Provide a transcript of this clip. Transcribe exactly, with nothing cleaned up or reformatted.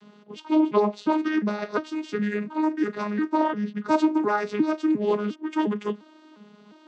Schools Sunday night at Cincinnati, Columbia County parties because of the rising Hudson waters which overtook